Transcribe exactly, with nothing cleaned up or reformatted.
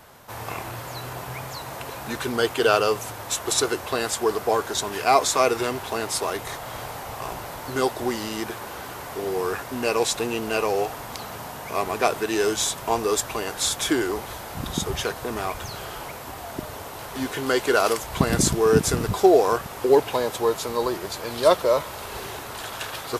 You can make it out of specific plants where the bark is on the outside of them, plants like um, milkweed or nettle, stinging nettle. Um, I got videos on those plants too, so check them out. You can make it out of plants where it's in the core or plants where it's in the leaves. And yucca is a